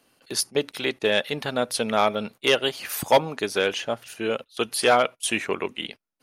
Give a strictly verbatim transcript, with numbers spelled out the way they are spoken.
ist Mitglied der Internationalen Erich-Fromm-Gesellschaft für Sozialpsychologie.